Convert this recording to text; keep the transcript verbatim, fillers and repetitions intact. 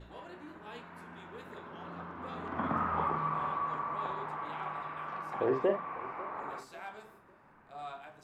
What would it be like to be with him on a boat, walking along the road, to be out on the mountainside? Thursday? On the Sabbath, uh, at the